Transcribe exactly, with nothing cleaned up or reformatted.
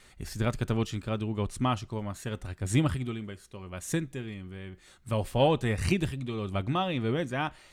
סדרת כתבות שנקרא דירוג העוצמה, שקורה מהסרט הרכזים הכי גדולים בהיסטוריה, והסנטרים, וההופעות היחיד הכי גדולות, והגמרים, ובאמת זה היה